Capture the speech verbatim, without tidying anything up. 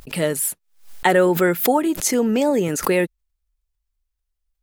because at over forty-two million square